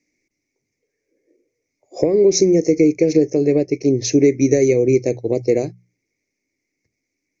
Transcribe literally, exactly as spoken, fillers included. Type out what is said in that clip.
Joango zinateke ikasle talde batekin zure bidaia horietako batera?